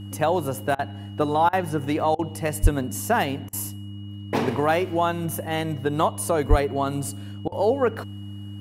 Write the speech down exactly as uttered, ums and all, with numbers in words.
tells us that the lives of the Old Testament saints, the great ones and the not so great ones, were all recorded